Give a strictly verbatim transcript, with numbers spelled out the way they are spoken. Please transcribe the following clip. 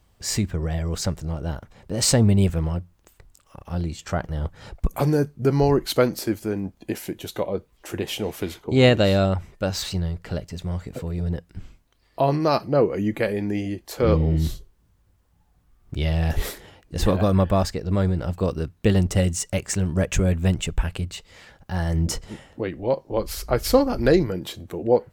super rare or something like that. But there's so many of them, I I lose track now. But, and they're, they're more expensive than if it just got a traditional physical. Yeah, piece. They are. That's, you know, collector's market for you, isn't it? On that note, are you getting the Turtles? Mm. Yeah. That's what yeah. I've got in my basket at the moment. I've got the Bill and Ted's Excellent Retro Adventure package. And wait, what? What's? I saw that name mentioned, but what?